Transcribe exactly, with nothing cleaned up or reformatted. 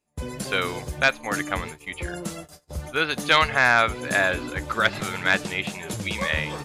So that's more to come in the future. For those that don't have as aggressive an imagination as we may,